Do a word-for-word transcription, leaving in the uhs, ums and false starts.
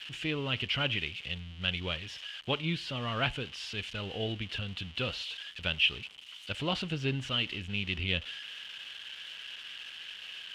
feel like a tragedy in many ways. What use are our efforts if they'll all be turned to dust eventually? The philosopher's insight is needed here.